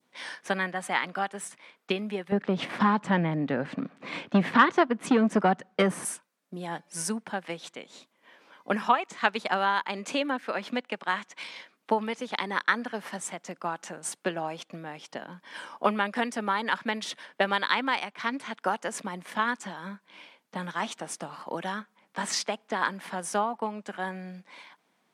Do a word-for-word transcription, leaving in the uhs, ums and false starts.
sondern dass er ein Gott ist, den wir wirklich Vater nennen dürfen. Die Vaterbeziehung zu Gott ist mir super wichtig. Und heute habe ich aber ein Thema für euch mitgebracht, womit ich eine andere Facette Gottes beleuchten möchte. Und man könnte meinen, ach Mensch, wenn man einmal erkannt hat, Gott ist mein Vater, dann reicht das doch, oder? Was steckt da an Versorgung drin,